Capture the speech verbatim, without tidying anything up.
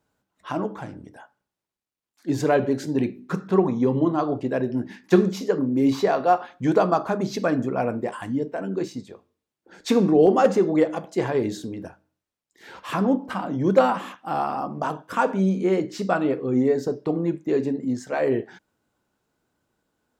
하누카입니다. 이스라엘 백성들이 그토록 염원하고 기다리던 정치적 메시아가 유다 마카비 집안인 줄 알았는데 아니었다는 것이죠. 지금 로마 제국의 압제하에 있습니다. 하누타 유다 아, 마카비의 집안에 의해서 독립되어진 이스라엘